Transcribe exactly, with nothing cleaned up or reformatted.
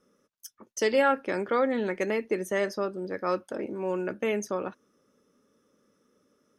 Tsöliaakia on krooniline geneetilise eelsoodumusega autoimmuunne peensoolehaigus.